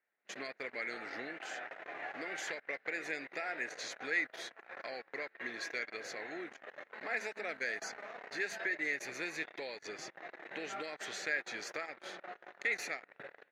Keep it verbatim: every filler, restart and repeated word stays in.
continuar trabalhando juntos, não só para apresentar estes pleitos ao próprio Ministério da Saúde, mas através de experiências exitosas dos nossos sete estados, quem sabe